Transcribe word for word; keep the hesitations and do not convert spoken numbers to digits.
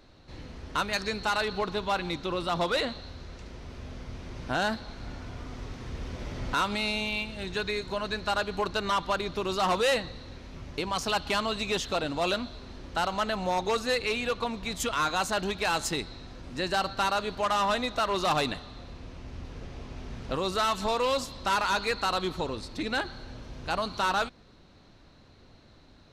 আমি একদিন তারাবি পড়তে পারিনি, তো রোজা হবে? হ্যাঁ, আমি যদি কোনোদিন তারাবি পড়তে না পারি তো রোজা হবে? এই মাসলা কেন জিজ্ঞেস করেন বলেন? তার মানে মগজে এই রকম কিছু আগাছা ঢুকে আছে যে যার তারাবি পড়া হয়নি তার রোজা হয় না। রোজা ফরজ, তার আগে তারাবি ফরজ, ঠিক না? কারণ তারাবি